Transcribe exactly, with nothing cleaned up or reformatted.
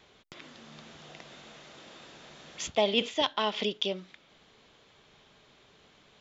столица африки